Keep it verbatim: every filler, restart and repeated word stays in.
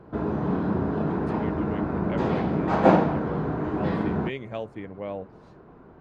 I'll continue doing whatever I can. Healthy, being healthy and well